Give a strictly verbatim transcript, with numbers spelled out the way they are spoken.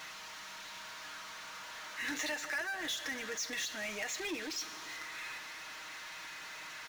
Ну, ты рассказываешь что-нибудь смешное, я смеюсь.